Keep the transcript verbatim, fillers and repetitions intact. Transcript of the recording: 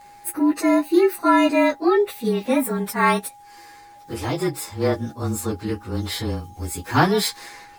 Gute, viel Freude und viel Gesundheit. Begleitet werden unsere Glückwünsche musikalisch